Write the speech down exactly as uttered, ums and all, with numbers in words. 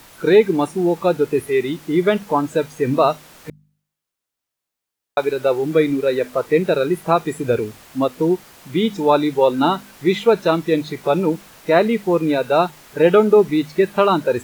Craig Masuoka ಜೊತೆ ಸೇರಿ event concepts ಎಂಬ ಸಾವಿರದ ಒಂಬೈನೂರ ಎಪ್ಪತ್ತೆಂಟರಲ್ಲಿ ಸ್ಥಾಪಿಸಿದರು ಮತ್ತು ಬೀಚ್ ವಾಲಿಬಾಲ್ನ ವಿಶ್ವ ಚಾಂಪಿಯನ್ಶಿಪ್ ಅನ್ನು ಕ್ಯಾಲಿಫೋರ್ನಿಯಾದ ರೆಡೊಂಡೋ ಬೀಚ್ಗೆ ಸ್ಥಳಾಂತರಿಸಿದರು.